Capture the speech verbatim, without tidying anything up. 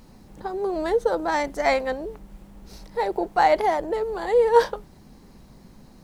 ถ้ามึงไม่สบายใจงั้นให้กูไปแทนได้ไหมอะ